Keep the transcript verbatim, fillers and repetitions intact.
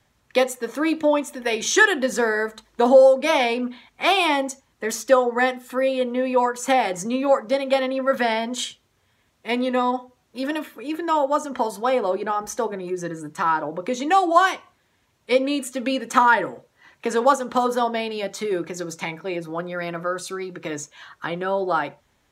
gets the three points that they should have deserved the whole game, and they're still rent-free in New York's heads. New York didn't get any revenge. And, you know, even if even though it wasn't Pozuelo, you know, I'm still going to use it as the title. Because you know what? It needs to be the title. Because it wasn't Pozomania two, because it was technically his one-year anniversary. Because I know, like,